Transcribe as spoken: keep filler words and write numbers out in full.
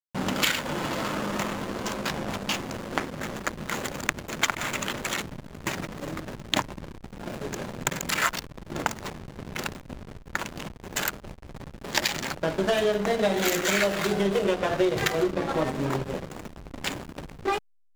Satu saya yang tengah, yang tengah di sini nggak ada, baru terkuat.